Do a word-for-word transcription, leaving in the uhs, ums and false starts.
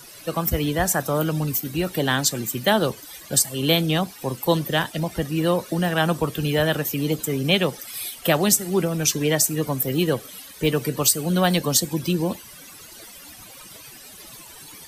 concedidas a todos los municipios que la han solicitado. Los aguileños, por contra, hemos perdido una gran oportunidad de recibir este dinero, que a buen seguro nos hubiera sido concedido, pero que por segundo año consecutivo